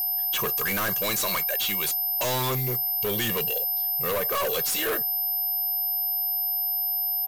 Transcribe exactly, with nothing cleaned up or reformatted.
scored thirty-nine points, something like that. She was unbelievable. And we're like, oh, let's see her